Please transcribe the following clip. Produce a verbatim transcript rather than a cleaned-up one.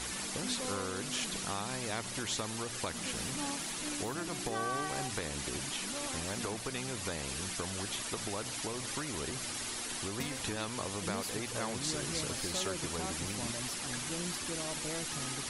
Thus urged, I, after some reflection, ordered a bowl and bandage, and opening a vein from which the blood flowed freely, relieved him of about eight ounces of his circulating need.